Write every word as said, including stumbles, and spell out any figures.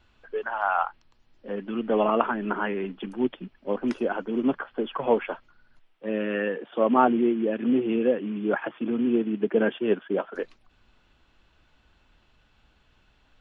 madaxweynaha dowladda walaalaha ay nahay ee Djibouti oo runtii ah dowlad markasta isku hawsha Soomaaliya iyo arrimaheeda iyo xasiloonideeda iyo deganaanshaheeda siyaasadeed.